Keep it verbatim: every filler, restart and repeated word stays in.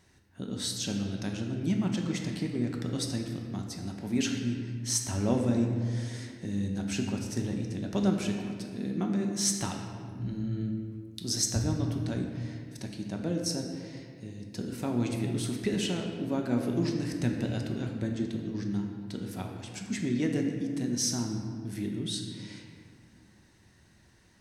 rozstrzelone. Także no nie ma czegoś takiego jak prosta informacja na powierzchni stalowej, yy, na przykład tyle i tyle. Podam przykład. Yy, mamy stal. Yy, zestawiono tutaj w takiej tabelce yy, trwałość wirusów. Pierwsza uwaga, w różnych temperaturach będzie to różna trwałość. Przypuśćmy jeden i ten sam wirus